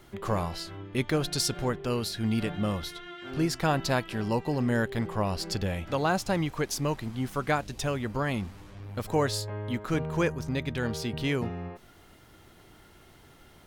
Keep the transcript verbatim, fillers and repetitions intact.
Cross. It goes to support those who need it most. Please contact your local American Cross today. The last time you quit smoking, you forgot to tell your brain. Of course, you could quit with Nicoderm C Q.